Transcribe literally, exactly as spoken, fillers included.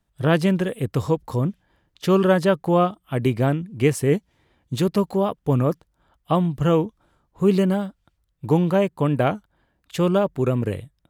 ᱨᱟᱡᱮᱱᱫᱨᱚ ᱮᱛᱚᱦᱚᱵ ᱠᱷᱚᱱ ᱪᱳᱞ ᱨᱟᱡᱟ ᱠᱚᱣᱟᱜ ᱟᱹᱰᱤᱜᱟᱱ ᱜᱮᱥᱮ ᱡᱚᱛᱚ ᱠᱚᱣᱟᱜ ᱯᱚᱱᱚᱛ ᱟᱢᱵᱷᱨᱟᱹᱣ ᱦᱩᱭᱞᱮᱱᱟ ᱜᱚᱝᱜᱟᱭᱠᱳᱱᱰᱟ ᱪᱳᱞᱯᱩᱨᱚᱢ ᱨᱮ ᱾